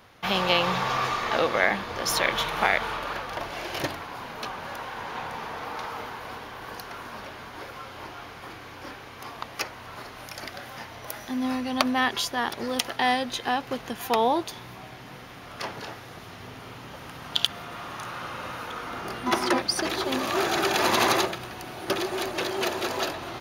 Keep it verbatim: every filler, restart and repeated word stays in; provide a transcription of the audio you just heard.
hanging over the serged part. And then we're going to match that lip edge up with the fold. And start stitching.